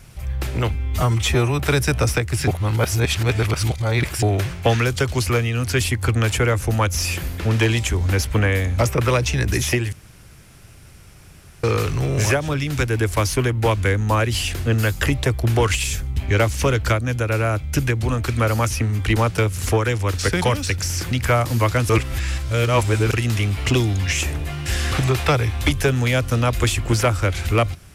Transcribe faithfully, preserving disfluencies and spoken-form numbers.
Nu. Am cerut rețeta, stai că se comandă și nu o omletă cu slăninuță și cârnăciori afumați. Un deliciu, ne spune... Asta de la cine? Deci Silvi. Uh, nu, Zeamă așa. limpede de fasole boabe mari înnăcrite cu borș. Era fără carne, dar era atât de bună încât mi-a rămas imprimată forever pe Serios? Cortex. Nica în vacanță erau vederi din Cluj. Cât de tare. Pită înmuiată în apă și cu zahăr. La